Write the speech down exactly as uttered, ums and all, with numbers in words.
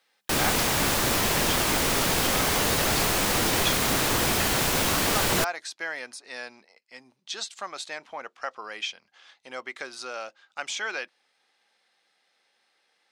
That experience in in just from a standpoint of preparation, you know, because uh, I'm sure that